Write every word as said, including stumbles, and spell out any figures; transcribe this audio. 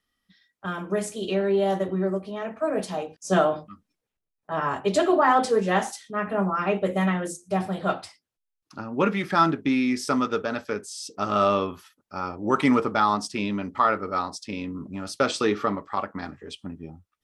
um, risky area that we were looking at a prototype. So uh, it took a while to adjust, not gonna lie, but then I was definitely hooked. Uh, what have you found to be some of the benefits of uh, working with a balanced team and part of a balanced team, you know, especially from a product manager's point of view?